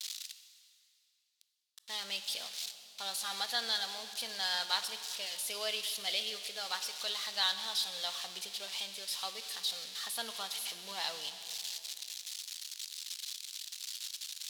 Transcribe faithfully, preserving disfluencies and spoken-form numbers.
فاهماكِ آه. خلاص عامةً أنا ممكن أبعت لِك صوري في ملاهي وكده وأبعت لِك كل حاجة عنها عشان لو حبيتِ تروحي أنتِ وأصحابِك عشان حاسة إنكم هتحبوها أوي يعني.